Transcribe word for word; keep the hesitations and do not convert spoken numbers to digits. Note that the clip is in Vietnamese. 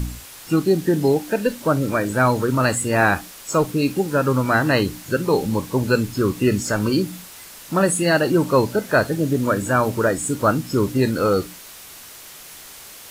Triều Tiên tuyên bố cắt đứt quan hệ ngoại giao với Malaysia sau khi quốc gia Đông Nam Á này dẫn độ một công dân Triều Tiên sang Mỹ. Malaysia đã yêu cầu tất cả các nhân viên ngoại giao của Đại sứ quán Triều Tiên ở